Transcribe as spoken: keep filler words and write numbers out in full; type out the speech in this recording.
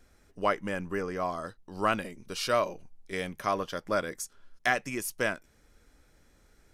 white men really are running the show in college athletics at the expense